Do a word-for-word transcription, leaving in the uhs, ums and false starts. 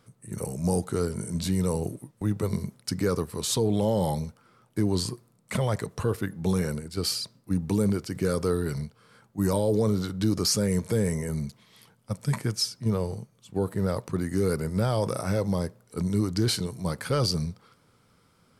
You know, Mocha and Gino, we've been together for so long. It was kind of like a perfect blend. It just, we blended together and we all wanted to do the same thing. And I think it's, you know, it's working out pretty good. And now that I have my a new addition, my cousin,